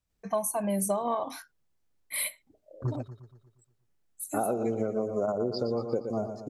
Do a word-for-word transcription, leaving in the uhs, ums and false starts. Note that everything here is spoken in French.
dans sa maison. C'est Ah ça. oui, je vois, oui, ça va parfaitement.